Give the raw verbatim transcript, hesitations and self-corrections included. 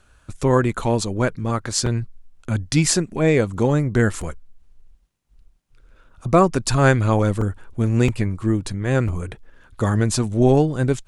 Authority calls a wet moccasin a decent way of going barefoot. About the time, however, when Lincoln grew to manhood, garments of wool and of